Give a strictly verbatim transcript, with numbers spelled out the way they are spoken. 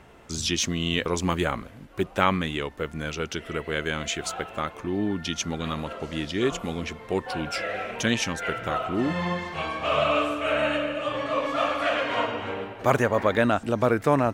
Z dziećmi rozmawiamy, pytamy je o pewne rzeczy, które pojawiają się w spektaklu. Dzieci mogą nam odpowiedzieć, mogą się poczuć częścią spektaklu. Partia Papagena dla barytona